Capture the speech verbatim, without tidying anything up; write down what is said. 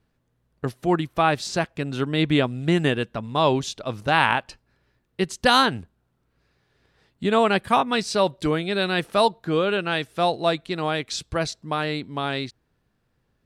or forty-five seconds or maybe a minute at the most of that, it's done. You know, and I caught myself doing it, and I felt good, and I felt like, you know, I expressed my my